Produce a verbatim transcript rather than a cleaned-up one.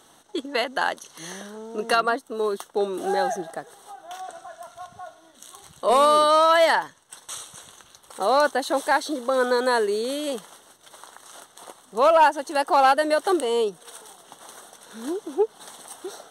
Verdade. Hum. Nunca mais tomou um melzinho de cacau. Olha! Ó, oh, tá achando um cachinho de banana ali. Vou lá, se eu tiver colado é meu também.